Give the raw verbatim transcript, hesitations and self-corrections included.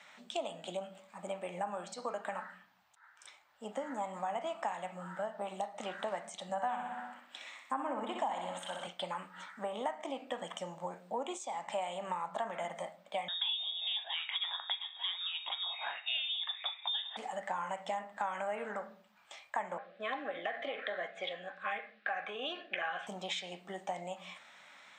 ഒരിക്കലെങ്കിലും അതിന് വെള്ളം ഒഴിച്ചു കൊടുക്കണം. ഇത് ഞാൻ വളരെ കാലം മുമ്പ് വെള്ളത്തിലിട്ട് വച്ചിരുന്നതാണ്. നമ്മൾ ഒരു കാര്യം ശ്രദ്ധിക്കണം, വെള്ളത്തിലിട്ട് വയ്ക്കുമ്പോൾ ഒരു ശാഖയായി മാത്രം ഇടരുത്. അത് കാണിക്കാൻ കാണുകയുള്ളൂ. കണ്ടോ, ഞാൻ വെള്ളത്തിലിട്ട് വച്ചിരുന്ന ആ അതേ ഗ്ലാസിൻ്റെ ഷേപ്പിൽ തന്നെ